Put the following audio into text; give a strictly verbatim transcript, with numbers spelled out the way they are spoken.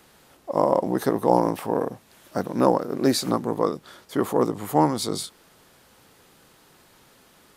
uh, we could have gone on for, I don't know, at least a number of other, three or four other performances.